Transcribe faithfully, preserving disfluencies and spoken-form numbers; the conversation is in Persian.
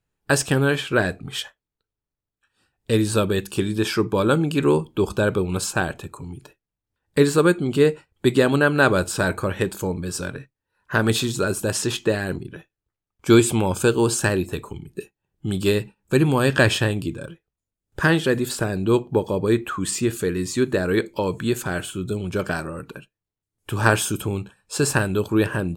از کنارش رد میشن. الیزابت کلیدش رو بالا میگیره و دختر به اونا سر تکون میده. الیزابت میگه به گمونم نباید سرکار هدفون بذاره. همه چیز از دستش در میره. جویس موافق و سری تکون میده. میگه ولی موهای قشنگی داره. پنج ردیف صندوق با قابای توسی فلزی و درای آبی فرسوده اونجا قرار داره. تو هر ستون سه صندوق روی هم